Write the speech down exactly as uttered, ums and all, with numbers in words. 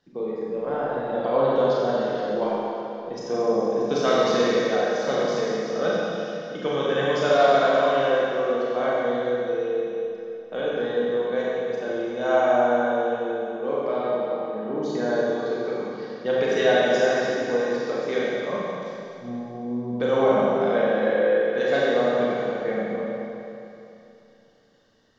tipo diciendo, ah, eh, apagón en toda España. Y dije, ¡buah! Esto, esto es algo serio ya, esto es algo serio, ¿sabes? Y como tenemos ahora la paranoia de todos los hackers, de, ¿sabes? De provocar inestabilidad en Europa, como en Rusia y todo esto, pues ya empecé a pensar en ese tipo de situaciones, ¿no? Mm, pero bueno, a ver, eh, te dejas llevar con las precauciones, ¿no?